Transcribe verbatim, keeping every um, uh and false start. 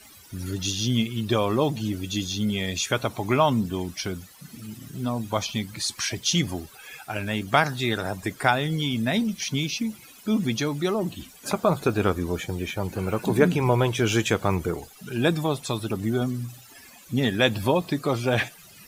w dziedzinie ideologii, w dziedzinie światopoglądu, czy no właśnie sprzeciwu, ale najbardziej radykalni i najliczniejsi był Wydział Biologii. Co pan wtedy robił w osiemdziesiątym roku? W jakim momencie życia pan był? Ledwo co zrobiłem, nie ledwo, tylko że